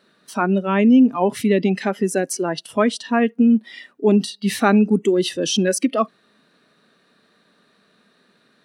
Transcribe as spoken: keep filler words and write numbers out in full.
Pfannen reinigen, auch wieder den Kaffeesatz leicht feucht halten und die Pfannen gut durchwischen. Es gibt auch